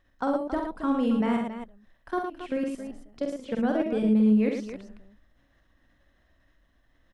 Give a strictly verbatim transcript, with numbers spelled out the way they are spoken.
Oh, don't call me madam. Call me Teresa, just as your mother did many years ago.